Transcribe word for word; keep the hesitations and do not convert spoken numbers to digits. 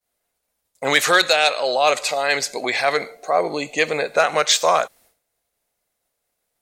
And we've heard that a lot of times, but we haven't probably given it that much thought.